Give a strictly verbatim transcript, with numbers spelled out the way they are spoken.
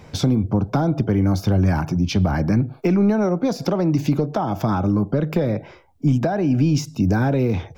sono importanti per i nostri alleati, dice Biden, e l'Unione Europea si trova in difficoltà a farlo perché il dare i visti, dare